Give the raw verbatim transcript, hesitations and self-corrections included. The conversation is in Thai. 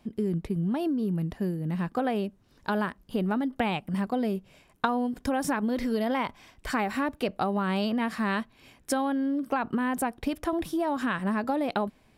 อื่นถึงไม่มีเหมือนเธอนะคะก็เลยเอาละเห็นว่ามันแปลกนะคะก็เลยเอาโทรศัพท์มือถือนั่นแหละถ่ายภาพเก็บเอาไว้นะคะจนกลับมาจากทริปท่องเที่ยวค่ะนะคะก็เลยเอา